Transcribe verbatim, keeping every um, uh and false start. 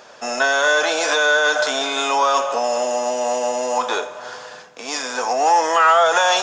النار ذات الوقود إذ هم عليها